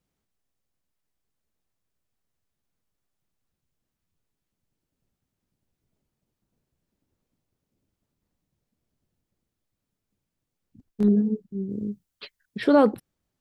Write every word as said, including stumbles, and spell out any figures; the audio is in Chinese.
嗯嗯，说到